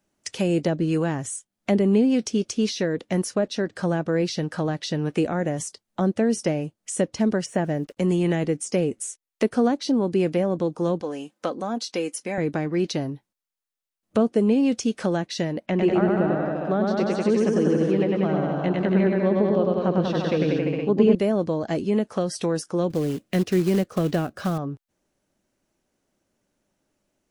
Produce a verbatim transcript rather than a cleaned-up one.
K W S, and a new U T t-shirt and sweatshirt collaboration collection with the artist, on Thursday, September seventh in the United States. The collection will be available globally, but launch dates vary by region. Both the new U T collection and the art book, launched exclusively with Uniqlo and premier global book publisher Fate, will be available at Uniqlo stores globally and through Uniqlo dot com.